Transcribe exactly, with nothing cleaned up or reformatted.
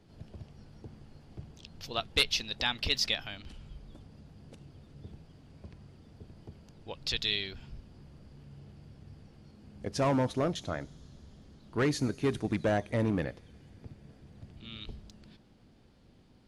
Before that bitch and the damn kids get home. What to do? It's almost lunchtime. Grace and the kids will be back any minute. Hmm.